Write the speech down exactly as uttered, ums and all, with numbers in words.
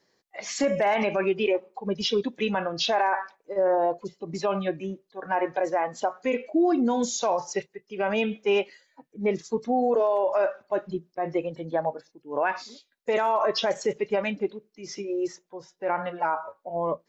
Sebbene, voglio dire, come dicevi tu prima, non c'era eh, questo bisogno di tornare in presenza, per cui non so se effettivamente nel futuro, eh, poi dipende che intendiamo per futuro, eh, però eh, cioè, se effettivamente tutti si sposteranno in là o